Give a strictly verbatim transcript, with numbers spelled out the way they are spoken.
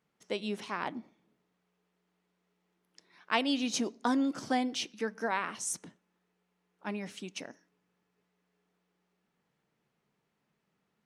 that you've had. I need you to unclench your grasp on your future.